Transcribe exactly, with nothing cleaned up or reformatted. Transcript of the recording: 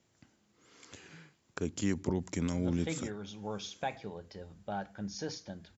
Какие пробки на улице?